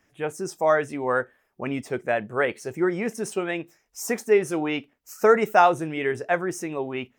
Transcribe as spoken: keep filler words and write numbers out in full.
just as far as you were when you took that break. So if you were used to swimming six days a week, thirty thousand meters every single week,